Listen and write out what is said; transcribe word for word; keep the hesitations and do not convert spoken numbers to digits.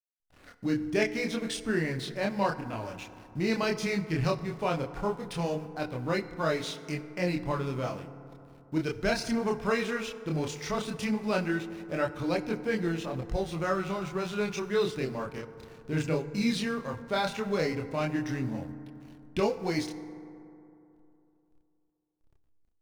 With decades of experience and market knowledge, me and my team can help you find the perfect home at the right price in any part of the valley. With the best team of appraisers, the most trusted team of lenders, and our collective fingers on the pulse of Arizona's residential real estate market, there's no easier or faster way to find your dream home. Don't waste